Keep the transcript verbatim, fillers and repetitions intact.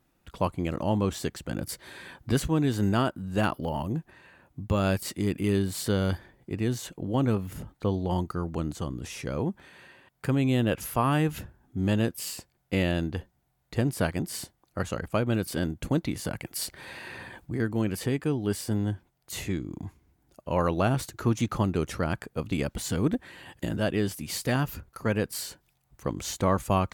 clocking in at almost six minutes. This one is not that long, but it is uh, it is one of the longer ones on the show, coming in at five minutes and ten seconds, or sorry, five minutes and twenty seconds. We are going to take a listen to our last Koji Kondo track of the episode, and that is the staff credits from Star Fox